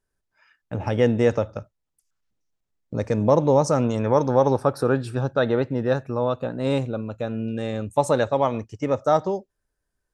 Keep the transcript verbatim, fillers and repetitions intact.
الحاجات ديت اكتر. لكن برضه مثلا يعني برضه برضه فاكسو ريدج في حته عجبتني ديت، اللي هو كان ايه لما كان انفصل يعتبر عن الكتيبه بتاعته،